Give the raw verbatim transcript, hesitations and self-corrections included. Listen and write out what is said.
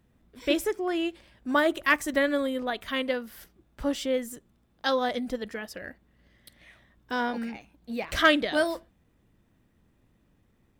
Basically, Mike accidentally, like, kind of pushes Ella into the dresser. Um, okay. Yeah. Kind of. Well,